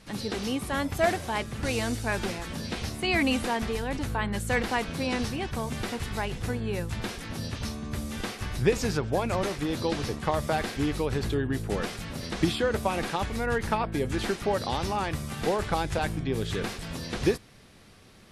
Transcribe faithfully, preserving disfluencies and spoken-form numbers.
onto the Nissan Certified Pre-Owned program. See your Nissan dealer to find the certified pre-owned vehicle that's right for you. This is a one-owner vehicle with a Carfax Vehicle History Report. Be sure to find a complimentary copy of this report online or contact the dealership. This